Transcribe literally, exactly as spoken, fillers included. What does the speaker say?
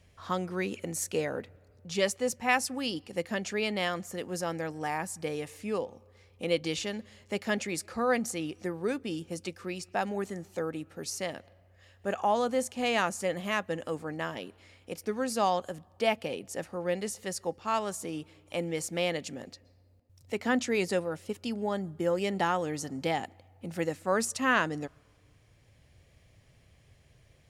hungry and scared. Just this past week, the country announced that it was on their last day of fuel. In addition, the country's currency, the rupee, has decreased by more than thirty percent. But all of this chaos didn't happen overnight. It's the result of decades of horrendous fiscal policy and mismanagement. The country is over fifty-one billion dollars in debt, and for the first time in the